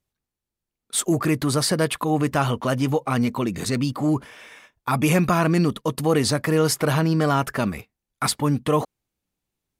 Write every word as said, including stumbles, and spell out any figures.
Z úkrytu za sedačkou vytáhl kladivo a několik hřebíků a během pár minut otvory zakryl strhanými látkami. Aspoň trochu.